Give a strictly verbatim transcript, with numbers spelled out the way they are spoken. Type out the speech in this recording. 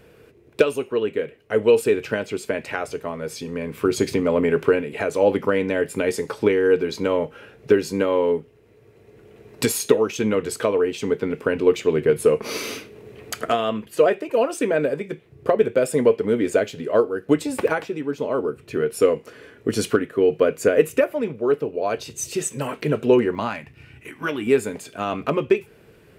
Does look really good. I will say the transfer is fantastic on this. I mean, for sixty millimeter print, it has all the grain there. It's nice and clear. There's no, there's no distortion, no discoloration within the print. It looks really good. So, um, so I think honestly, man, I think the, probably the best thing about the movie is actually the artwork, which is actually the original artwork to it. So, which is pretty cool. But uh, it's definitely worth a watch. It's just not gonna blow your mind. It really isn't. Um, I'm a big